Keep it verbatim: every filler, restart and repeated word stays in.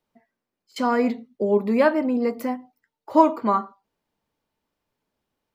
Şair orduya ve millete korkma